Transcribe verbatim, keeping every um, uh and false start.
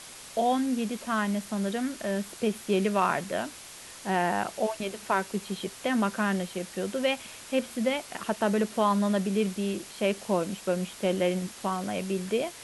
on yedi tane sanırım e, spesiyeli vardı. Ee, on yedi farklı çeşitte makarna şey yapıyordu ve hepsi de hatta böyle puanlanabilir bir şey koymuş, böyle müşterilerin puanlayabildiği.